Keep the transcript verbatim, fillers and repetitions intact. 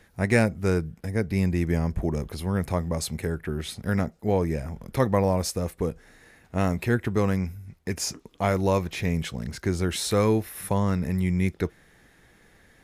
I got the I got D and D Beyond pulled up because we're going to talk about some characters, or not. Well, yeah, talk about a lot of stuff, but um, character building. It's I love changelings because they're so fun and unique to.